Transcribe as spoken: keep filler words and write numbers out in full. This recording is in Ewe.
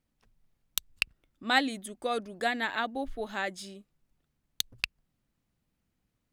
Mali dukɔ ɖu Ghana abo ƒo xa dzi.